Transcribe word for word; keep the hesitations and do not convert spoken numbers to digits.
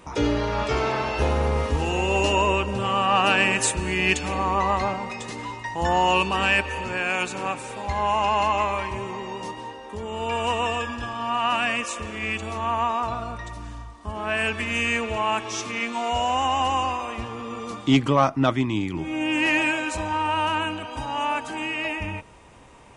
Good night, sweetheart. All my prayers are for you. Good night, sweetheart. I'll be watching all you. Igla na vinílu.